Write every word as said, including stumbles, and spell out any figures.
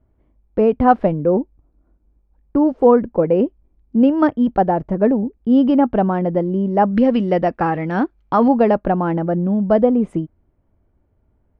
Petha ಫೆಂಡೋ, two fold ಕೊಡೆ. ನಿಮ್ಮ ಈ ಪದಾರ್ಥಗಳು ಈಗಿನ ಪ್ರಮಾಣದಲ್ಲಿ ಲಭ್ಯವಿಲ್ಲದ ಕಾರಣ ಅವುಗಳ ಪ್ರಮಾಣವನ್ನು ಬದಲಿಸಿ.